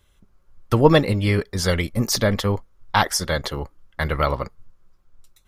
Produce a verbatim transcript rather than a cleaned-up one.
The woman in you is only incidental, accidental, and irrelevant.